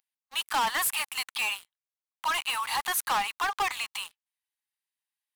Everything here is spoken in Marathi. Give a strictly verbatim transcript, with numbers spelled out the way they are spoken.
मी कालच घेतलीत केळी, पण एवढ्यातच काळी पण पडली ती.